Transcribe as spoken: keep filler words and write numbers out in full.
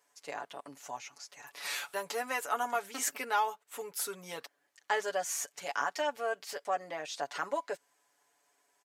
Theater und Forschungstheater. Dann klären wir jetzt auch nochmal, wie es genau funktioniert. Also das Theater wird von der Stadt Hamburg